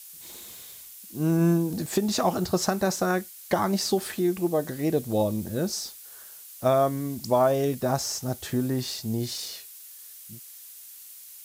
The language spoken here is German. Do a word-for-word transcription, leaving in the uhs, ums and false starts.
Finde ich auch interessant, dass da gar nicht so viel drüber geredet worden ist, ähm, weil das natürlich nicht